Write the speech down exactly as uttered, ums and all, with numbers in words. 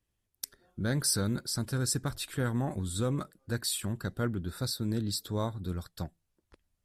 Bankson s'intéressait particulièrement aux hommes d'action capables de façonner l'histoire de leur temps.